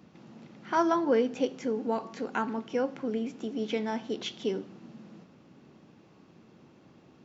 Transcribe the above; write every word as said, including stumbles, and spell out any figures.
How Long Will IT Take to Walk to Ang Mo Kio Police Divisional H Q